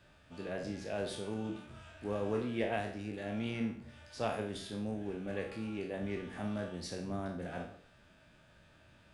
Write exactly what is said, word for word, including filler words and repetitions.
عبد العزيز آل سعود، وولي عهده الأمين صاحب السمو الملكي الأمير محمد بن سلمان بن عرب.